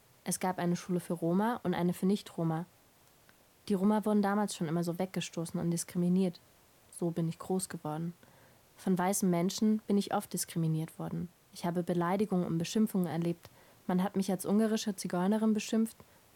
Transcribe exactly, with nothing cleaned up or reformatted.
Es gab eine Schule für Roma und eine für Nicht-Roma. Die Roma wurden damals schon immer so weggestoßen und diskriminiert. So bin ich groß geworden. Von weißen Menschen bin ich oft diskriminiert worden. Ich habe Beleidigungen und Beschimpfungen erlebt. Man hat mich als ungarische Zigeunerin beschimpft